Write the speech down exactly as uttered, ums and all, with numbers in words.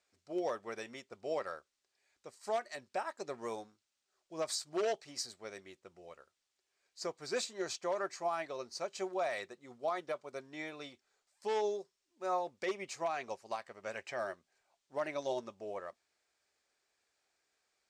board where they meet the border, the front and back of the room will have small pieces where they meet the border. So position your starter triangle in such a way that you wind up with a nearly full, well, baby triangle, for lack of a better term, running along the border.